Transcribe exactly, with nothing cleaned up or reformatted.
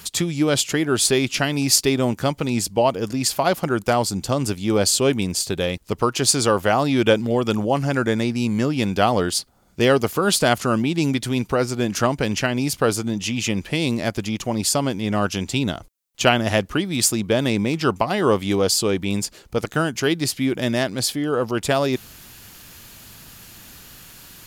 Two U S traders say Chinese state-owned companies bought at least five hundred thousand tons of U S soybeans today. The purchases are valued at more than one hundred eighty million dollars. They are the first after a meeting between President Trump and Chinese President Xi Jinping at the G twenty summit in Argentina. China had previously been a major buyer of U S soybeans, but the current trade dispute and atmosphere of retaliation